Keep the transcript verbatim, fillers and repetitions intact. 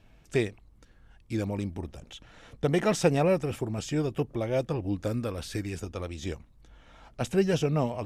fer i de molt importants. També cal assenyalar la transformació de tot plegat al voltant de les sèries de televisió. Estrelles o no, el